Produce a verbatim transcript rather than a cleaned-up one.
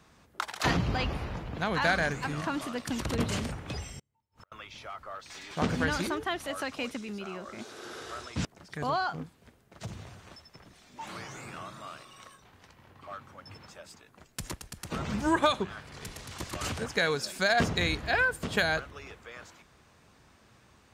Uh, like. Not with that I've, attitude. I've come to the conclusion. No, sometimes it's okay to be mediocre. Oh. Bro, this guy was fast A F, chat.